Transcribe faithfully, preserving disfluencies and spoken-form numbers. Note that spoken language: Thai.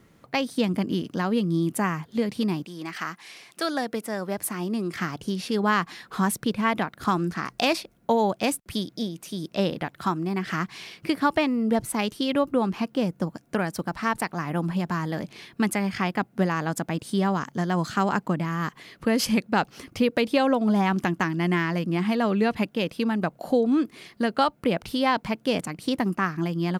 ใกล้เคียงกันอีกแล้วอย่างนี้จะเลือกที่ไหนดีนะคะจุดเลยไปเจอเว็บไซต์หนึ่งค่ะที่ชื่อว่า ฮอสพิทา ดอท คอม ค่ะ h o s p e t a ดอท คอม เนี่ยนะคะคือเขาเป็นเว็บไซต์ที่รวบรวมแพ็กเกจตรวจสุขภาพจากหลายโรงพยาบาลเลยมันจะคล้ายๆกับเวลาเราจะไปเที่ยวอ่ะแล้วเราเข้า Agoda เพื่อเช็คแบบที่ไปเที่ยวโรงแรมต่างๆนานาอะไรเงี้ยให้เราเลือกแพ็กเกจที่มันแบบคุ้มแล้วก็เปรียบเทียบแพ็กเกจจากที่ต่างๆอะไรเงี้ยแล้ว